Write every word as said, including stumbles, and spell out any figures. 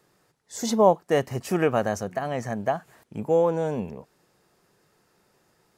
수십억대 대출을 받아서 땅을 산다? 이거는